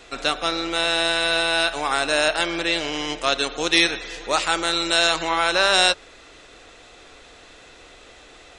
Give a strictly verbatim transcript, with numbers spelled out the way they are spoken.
التقى الماء على أمر قد قدر وحملناه على